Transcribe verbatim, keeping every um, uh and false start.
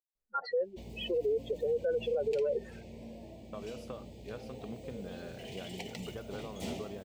عشان الشغل يمشي، عشان فعلا الشغل عندنا واقف. طب يا اسطى يا اسطى انت ممكن يعني بجد بعيد عن الهزار يعني